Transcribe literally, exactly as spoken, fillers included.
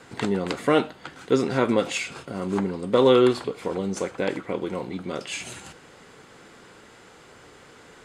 depending on the front. Doesn't have much uh, movement on the bellows, but for a lens like that, you probably don't need much.